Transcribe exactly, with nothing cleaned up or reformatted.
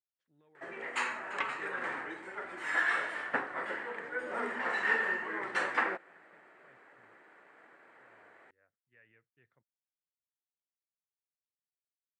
Yeah, yeah, you're, you're